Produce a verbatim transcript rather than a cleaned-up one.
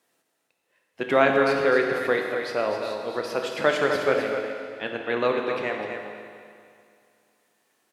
The drivers carried the freight themselves over such treacherous footing and then reloaded the camel.